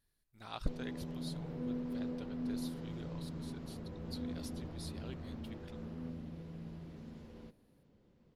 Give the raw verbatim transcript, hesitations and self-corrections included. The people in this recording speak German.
Nach der Explosion wurden weitere Testflüge ausgesetzt, zuerst die bisherigen entwickeln.